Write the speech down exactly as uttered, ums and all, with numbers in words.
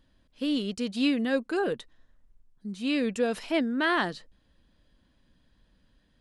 He did you no good, and you drove him mad.